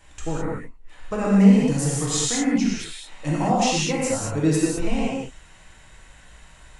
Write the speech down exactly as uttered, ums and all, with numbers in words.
Torturing. But a maid does it for strangers, and all she gets out of it is the pay.